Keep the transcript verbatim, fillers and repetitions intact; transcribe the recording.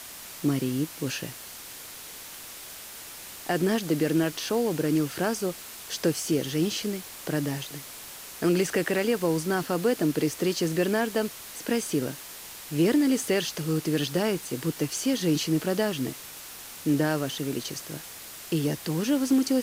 Марии Буше. Однажды Бернард Шоу обронил фразу, что все женщины продажны. Английская королева, узнав об этом при встрече с Бернардом, спросила: «Верно ли, сэр, что вы утверждаете, будто все женщины продажны?» «Да, Ваше Величество». «И я тоже», — возмутилась